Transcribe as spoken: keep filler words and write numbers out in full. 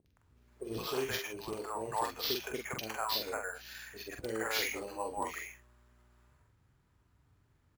The station is located north of Sitcombe Town Center in the parish of Glenmore.